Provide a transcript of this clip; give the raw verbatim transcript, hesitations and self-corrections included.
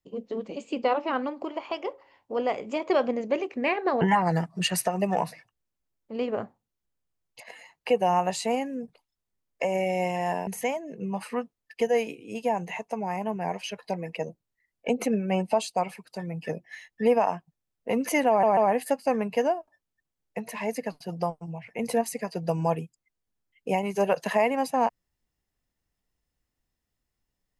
وت- وتحسي تعرفي عنهم كل حاجة، ولا دي هتبقى بالنسبة لك نعمة ولا؟ لا لا، مش هستخدمه اصلا. ليه بقى؟ كده علشان آه انسان المفروض كده ي- يجي عند حتة معينة وما يعرفش اكتر من كده. انت ما ينفعش تعرفي اكتر من كده. ليه بقى؟ انت لو لو عرفت اكتر من كده، انت حياتك هتتدمر، انت نفسك هتتدمري. يعني دل- تخيلي مثلا